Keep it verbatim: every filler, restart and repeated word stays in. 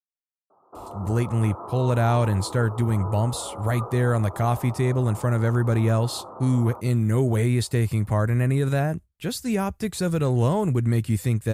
blatantly pull it out and start doing bumps right there on the coffee table in front of everybody else, who in no way is taking part in any of that. Just the optics of it alone would make you think that